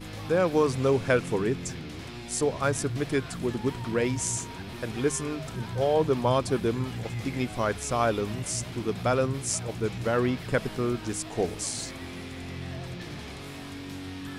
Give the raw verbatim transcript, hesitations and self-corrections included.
There was no help for it, so I submitted with good grace and listened in all the martyrdom of dignified silence to the balance of that very capital discourse.